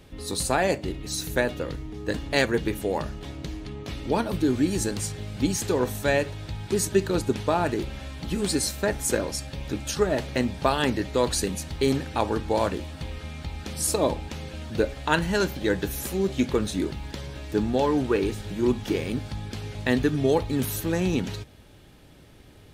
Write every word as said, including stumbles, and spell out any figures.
Society is fatter than ever before. One of the reasons we store fat is because the body uses fat cells to trap and bind the toxins in our body. So, the unhealthier the food you consume, the more weight you'll gain and the more inflamed